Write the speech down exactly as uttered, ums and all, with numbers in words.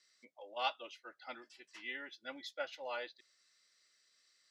a lot those first one hundred fifty years, and then we specialized in